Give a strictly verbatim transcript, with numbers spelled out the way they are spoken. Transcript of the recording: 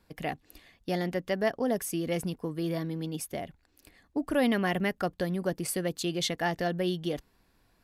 jelentette be Oleksij Reznyikov védelmi miniszter. Ukrajna már megkapta a nyugati szövetségesek által beígért